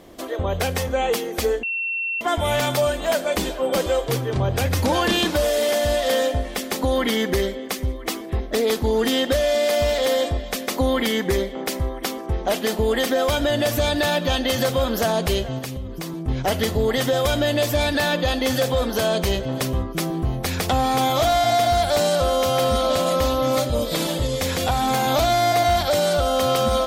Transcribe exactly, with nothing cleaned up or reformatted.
Kuribe, kuribe, eh kuribe, kuribe. Ati kuribe wamene sana tandize pomzake. Ati kuribe wamene sana tandize pomzake. Ah oh oh. Ah oh oh.